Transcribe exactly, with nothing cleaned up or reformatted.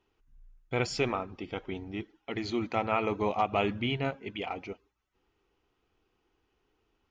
Per semantica, quindi, risulta analogo a Balbina e Biagio.